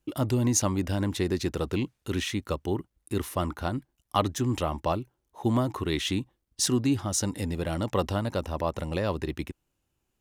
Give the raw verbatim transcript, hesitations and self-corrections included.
അദ്വാനി സംവിധാനം ചെയ്ത ചിത്രത്തിൽ ഋഷി കപൂർ, ഇർഫാൻ ഖാൻ, അർജുൻ രാംപാൽ, ഹുമ ഖുറേഷി, ശ്രുതി ഹാസൻ എന്നിവരാണ് പ്രധാന കഥാപാത്രങ്ങളെ അവതരിപ്പിക്കുന്നത്.